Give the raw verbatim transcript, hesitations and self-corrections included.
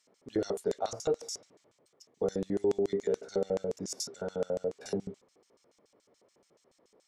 you have the assets, where you will get uh, this uh, ten